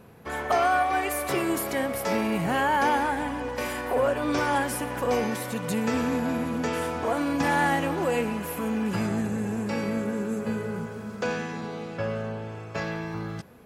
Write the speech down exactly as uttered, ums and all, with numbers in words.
Always two steps behind. What am I supposed to do? One night away from you.